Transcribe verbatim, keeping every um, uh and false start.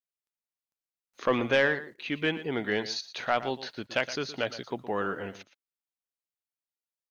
From there, Cuban immigrants traveled to the Texas-Mexico border and